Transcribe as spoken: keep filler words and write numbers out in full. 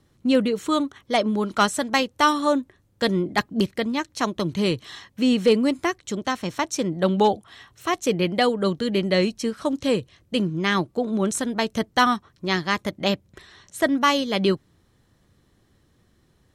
Nhiều địa phương lại muốn có sân bay to hơn, cần đặc biệt cân nhắc trong tổng thể, vì về nguyên tắc chúng ta phải phát triển đồng bộ, phát triển đến đâu đầu tư đến đấy, chứ không thể tỉnh nào cũng muốn sân bay thật to, nhà ga thật đẹp. Sân bay là điều